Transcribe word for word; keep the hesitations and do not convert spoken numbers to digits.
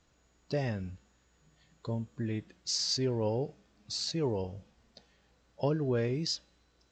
ten. Complete zero, zero. Always